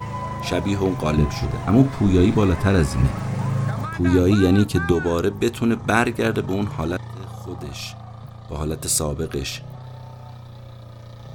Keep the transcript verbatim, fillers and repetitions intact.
شبیه اون قالب شده، اما پویایی بالاتر از اینه. پویایی یعنی که دوباره بتونه برگرده به اون حالت خودش، به حالت سابقش.